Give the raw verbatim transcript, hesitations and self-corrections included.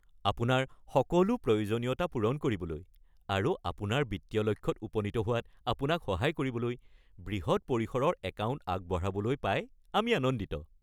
আপোনাৰ সকলো প্ৰয়োজনীয়তা পূৰণ কৰিবলৈ আৰু আপোনাৰ বিত্তীয় লক্ষ্যত উপনীত হোৱাত আপোনাক সহায় কৰিবলৈ বৃহৎ পৰিসৰৰ একাউণ্ট আগবঢ়াবলৈ পাই আমি আনন্দিত।